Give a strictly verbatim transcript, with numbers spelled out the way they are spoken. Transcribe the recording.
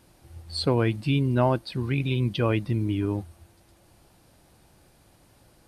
So I did not really enjoy the meal.